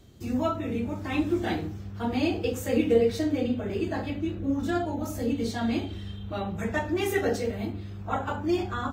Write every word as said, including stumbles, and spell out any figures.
युवा पीढ़ी को टाइम टू टाइम हमें एक सही डायरेक्शन देनी पड़ेगी ताकि अपनी ऊर्जा को वो सही दिशा में भटकने से बचे रहें और अपने आप